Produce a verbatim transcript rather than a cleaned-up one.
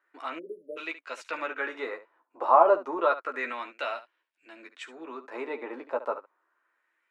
ಅಂಗಡಿಗೆ ಬರ್ಲಿಕ್ಕೆ ಕಸ್ಟಮರ್ಗಳಿಗೆ ಬಹಳ ದೂರ ಆಗ್ತದೇನೋ ಅಂತ ನಂಗೆ ಚೂರು ಧೈರ್ಯ ಗೆಡಲಿಕ್ಕತ್ತದ.